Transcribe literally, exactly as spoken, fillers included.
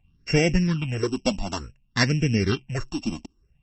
ക്ഷോഭം കൊണ്ട് നിലവിട്ട ഭടൻ അവന്റെ നേരെ മുഷ്ടി ചുരുട്ടി.